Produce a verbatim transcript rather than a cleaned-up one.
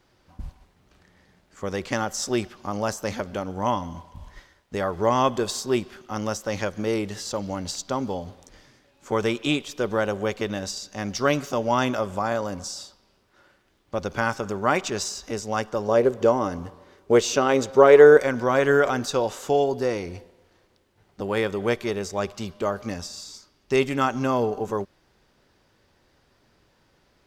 For they cannot sleep unless they have done wrong. They are robbed of sleep unless they have made someone stumble. For they eat the bread of wickedness and drink the wine of violence. But the path of the righteous is like the light of dawn, which shines brighter and brighter until full day. The way of the wicked is like deep darkness. They do not know over